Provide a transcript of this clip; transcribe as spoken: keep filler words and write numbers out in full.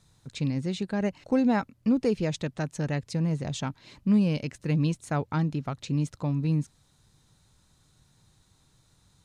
vaccineze și care, culmea, nu te-ai fi așteptat să reacționeze așa. Nu e extremist sau antivaccinist convins